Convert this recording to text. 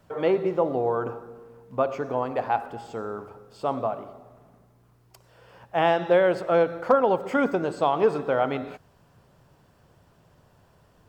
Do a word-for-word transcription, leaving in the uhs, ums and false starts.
It may be the Lord, but you're going to have to serve somebody. And there's a kernel of truth in this song, isn't there? I mean,